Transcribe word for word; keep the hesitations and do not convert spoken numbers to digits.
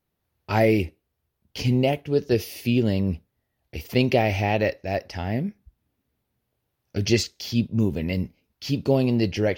I connect with the feeling I think I had at that time of just keep moving and keep going in the direction